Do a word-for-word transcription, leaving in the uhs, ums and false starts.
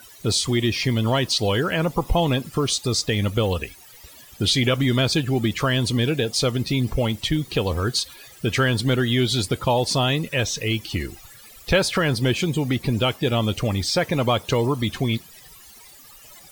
a Swedish human rights lawyer and a proponent for sustainability. The C W message will be transmitted at seventeen point two kilohertz. The transmitter uses the call sign S A Q. Test transmissions will be conducted on the twenty-second of October between